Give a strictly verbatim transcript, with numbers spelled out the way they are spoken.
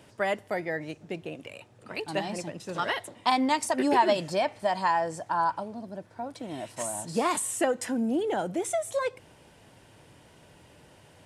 spread for your big game day. Great. Love it. And next up, you have a dip that has uh, a little bit of protein in it for us. Yes. So Tonino, this is like